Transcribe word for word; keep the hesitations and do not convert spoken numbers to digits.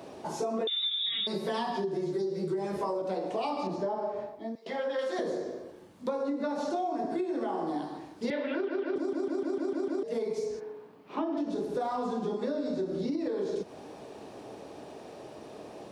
somebody manufactured these big grandfather type clocks and stuff, and here there's this. But you've got stone and green around now. The evolution takes hundreds of thousands or millions of years